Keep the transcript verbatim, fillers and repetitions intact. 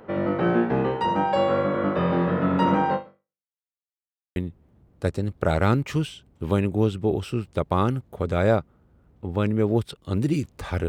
تتٮ۪ن پیاران چھُس، وۅنۍ گوس بہٕ اوسُس دپان خدایا وۅنۍ مے ووتھ ٲندری تھرٕ۔